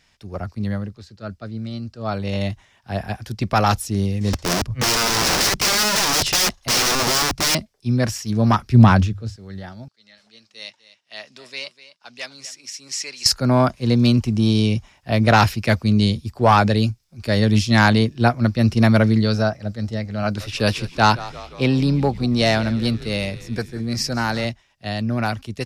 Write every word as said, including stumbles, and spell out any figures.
quindi abbiamo ricostruito dal pavimento alle, a, a tutti i palazzi del tempo. Invece è un ambiente immersivo, ma più magico se vogliamo, quindi è un ambiente eh, dove abbiamo in, si inseriscono elementi di eh, grafica, quindi i quadri, okay, originali, la, una piantina meravigliosa, la piantina che Leonardo fece la città, e il limbo quindi è un ambiente sempre tridimensionale, eh, non architettonico,